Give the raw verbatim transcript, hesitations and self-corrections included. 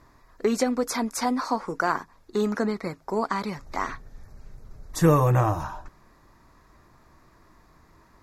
의정부 참찬 허후가 임금을 뵙고 아뢰었다. 전하,